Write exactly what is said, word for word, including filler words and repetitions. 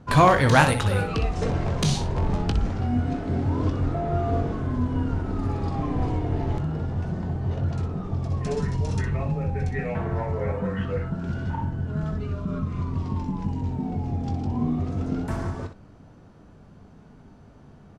Car erratically.